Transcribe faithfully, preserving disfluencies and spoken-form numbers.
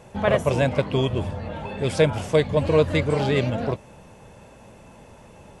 Para representa si. tudo. Eu sempre fui contra o antigo regime.